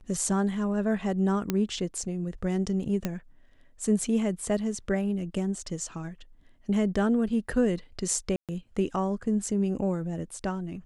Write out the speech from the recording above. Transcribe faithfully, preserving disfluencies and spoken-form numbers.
The sun, however, had not reached its noon with Brandon either, since he had set his brain against his heart, and had done what he could to stay the all-consuming orb at its dawning.